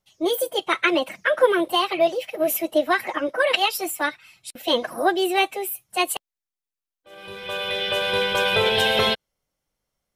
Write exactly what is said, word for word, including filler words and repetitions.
N'hésitez pas à mettre en commentaire le livre que vous souhaitez voir en coloriage ce soir. Je vous fais un gros bisou à tous. Ciao, ciao.